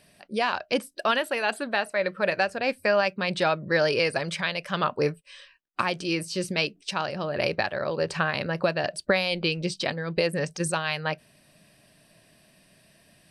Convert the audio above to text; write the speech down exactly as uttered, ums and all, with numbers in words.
Yeah, it's honestly, that's the best way to put it. That's what I feel like my job really is. I'm trying to come up with ideas to just make Charlie Holiday better all the time. Like whether it's branding, just general business design, like